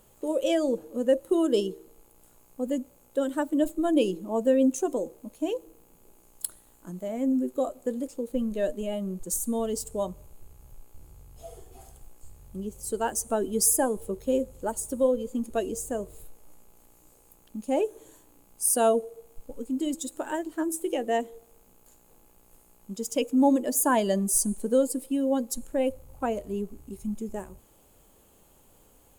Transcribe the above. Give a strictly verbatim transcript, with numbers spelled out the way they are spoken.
or ill, or they're poorly, or they don't have enough money, or they're in trouble, okay? And then we've got the little finger at the end, the smallest one. And you, so that's about yourself, okay? Last of all, you think about yourself. Okay? So what we can do is just put our hands together and just take a moment of silence. And for those of you who want to pray quietly, you can do that.